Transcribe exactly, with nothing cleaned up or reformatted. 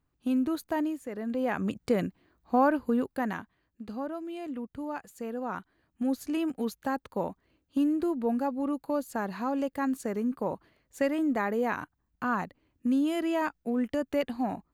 ᱦᱤᱱᱫᱩᱥᱛᱷᱟᱱᱤ ᱥᱮᱨᱮᱧ ᱨᱮᱭᱟᱜ ᱢᱤᱫᱴᱟᱝ ᱦᱚᱨ ᱦᱩᱭᱩᱜ ᱠᱟᱱᱟ ᱫᱷᱚᱨᱚᱢᱤᱭᱟᱹ ᱞᱩᱴᱷᱩᱣᱟᱜ ᱥᱮᱨᱣᱟ ᱢᱩᱥᱞᱤᱢ ᱩᱥᱛᱟᱫ ᱠᱚ ᱦᱤᱱᱫᱩ ᱵᱚᱸᱜᱟᱼᱵᱩᱨᱩ ᱠᱚ ᱥᱟᱨᱦᱟᱣ ᱞᱮᱠᱟᱱ ᱥᱮᱨᱮᱧ ᱠᱚ ᱥᱮᱨᱮᱧ ᱫᱟᱲᱮᱭᱟᱜ ᱟᱨ ᱱᱤᱭᱟᱹ ᱨᱮᱭᱟᱜ ᱩᱞᱴᱟᱹᱛᱮᱫ ᱦᱚᱸ᱾